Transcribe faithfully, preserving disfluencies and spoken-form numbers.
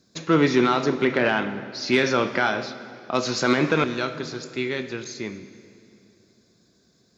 Els provisionals implicaran, si és el cas, el cessament en el lloc que s'estiga exercint.